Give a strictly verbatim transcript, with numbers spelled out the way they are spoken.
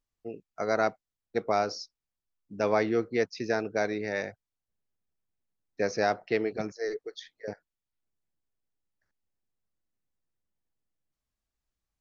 अगर आपके पास दवाइयों की अच्छी जानकारी है, जैसे आप केमिकल से कुछ,